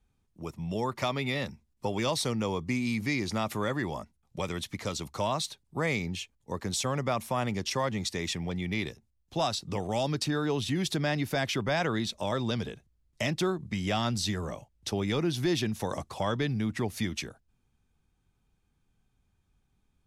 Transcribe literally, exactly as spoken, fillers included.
with more coming in. But we also know a B E V is not for everyone, whether it's because of cost, range, or concern about finding a charging station when you need it. Plus, the raw materials used to manufacture batteries are limited. Enter Beyond Zero, Toyota's vision for a carbon-neutral future.